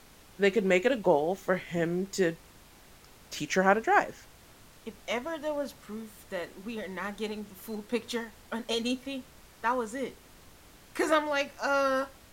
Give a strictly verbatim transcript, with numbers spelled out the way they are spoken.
they could make it a goal for him to teach her how to drive. If ever there was proof that we are not getting the full picture on anything, that was it. Because I'm like, uh,